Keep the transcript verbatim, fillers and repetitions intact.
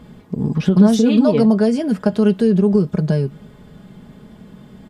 Что-то У нас же много магазинов, которые то и другое продают.